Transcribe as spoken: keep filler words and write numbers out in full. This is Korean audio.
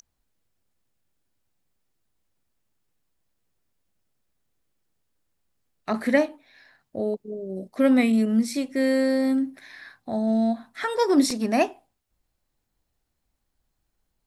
아, 그래? 어, 그러면 이 음식은, 어, 한국 음식이네?